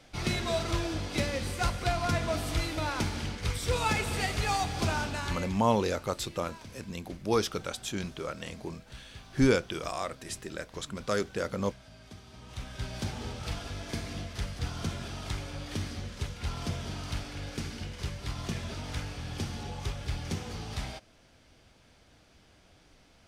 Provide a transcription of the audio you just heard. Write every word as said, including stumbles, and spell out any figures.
Mallia katsotaan, että, että niin kuin, voisiko tästä syntyä niin kuin hyötyä artistille, että koska me tajuttiin aika nopeasti.